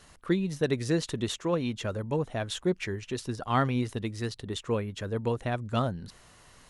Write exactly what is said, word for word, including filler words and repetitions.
Creeds that exist to destroy each other both have scriptures, just as armies that exist to destroy each other both have guns.